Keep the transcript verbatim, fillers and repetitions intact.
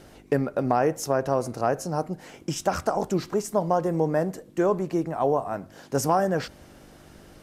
im Mai zweitausenddreizehn hatten. Ich dachte auch, du sprichst noch mal den Moment Derby gegen Aue an. Das war eine